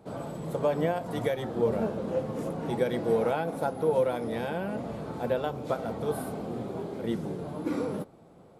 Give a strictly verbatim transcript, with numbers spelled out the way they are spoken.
Sebanyak tiga ribu orang. tiga ribu orang, satu orangnya adalah empat ratus ribu.